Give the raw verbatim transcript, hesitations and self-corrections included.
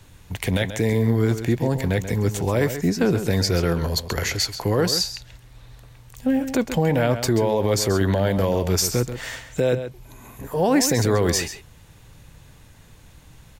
connecting with people and connecting with life, these are the things that are most precious, of course. And I have to point out to all of us, or remind all of us, that that all these things are always